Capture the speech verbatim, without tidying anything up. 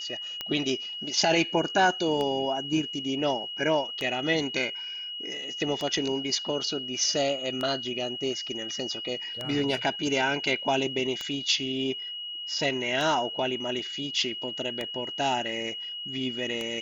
Quindi sarei portato a dirti di no, però chiaramente eh, stiamo facendo un discorso di sé e ma giganteschi, nel senso che bisogna Chiaro. capire anche quali benefici se ne ha o quali malefici potrebbe portare vivere